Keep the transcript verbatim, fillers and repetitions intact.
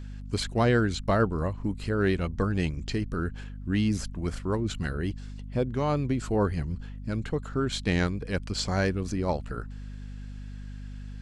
The squire's Barbara, who carried a burning taper wreathed with rosemary, had gone before him and took her stand at the side of the altar.